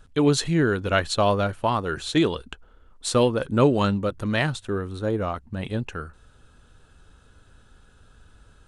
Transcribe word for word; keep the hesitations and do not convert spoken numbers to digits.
It was here that I saw thy father seal it, so that no one but the master of Zadok may enter.